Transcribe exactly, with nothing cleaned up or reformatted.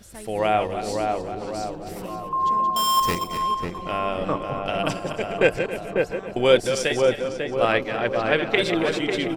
Four hours. Four hours. Four hours. Take it. Take it. Um, uh, words to say. Words to say. Like I've, I've occasionally watched YouTube